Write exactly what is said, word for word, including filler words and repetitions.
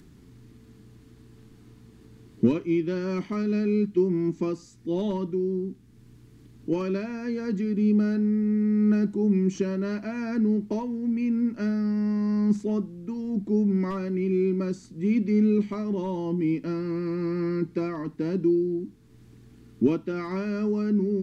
وَإِذَا حَلَلْتُمْ فَاصْطَادُوا وَلَا يَجْرِمَنَّكُمْ شَنَآنُ قَوْمٍ أَن صَدُّوكُمْ عَنِ الْمَسْجِدِ الْحَرَامِ أَن تَعْتَدُوا وَتَعَاوَنُوا